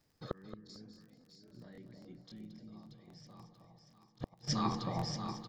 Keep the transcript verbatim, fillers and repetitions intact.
Like the teeth of a soft, soft, soft.